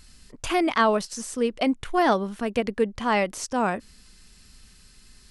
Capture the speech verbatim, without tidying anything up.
ten hours to sleep and twelve if I get a good tired start.